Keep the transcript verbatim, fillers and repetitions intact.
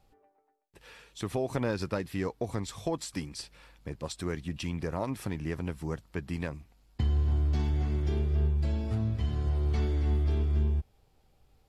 So volgende is dit tyd vir jou oggendsgodsdiens met pastoor Eugene Durant van die Lewende Woord Bediening.